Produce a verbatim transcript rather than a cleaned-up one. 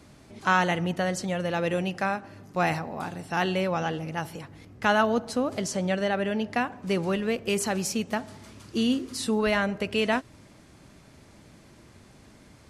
a la ermita del Señor de la Verónica, pues o a rezarle o a darle gracias. Cada agosto el Señor de la Verónica devuelve esa visita y sube a Antequera.